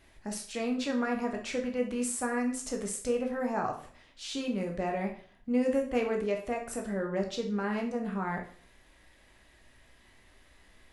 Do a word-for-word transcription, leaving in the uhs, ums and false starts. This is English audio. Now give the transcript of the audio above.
A stranger might have attributed these signs to the state of her health. She knew better, knew that they were the effects of her wretched mind and heart.